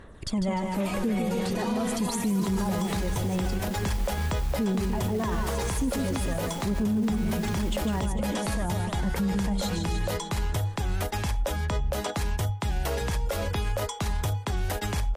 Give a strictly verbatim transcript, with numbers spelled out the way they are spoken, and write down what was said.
To their pilgrimage that must have seemed a motherless lady, who at last seated herself with a movement which was in itself a confession.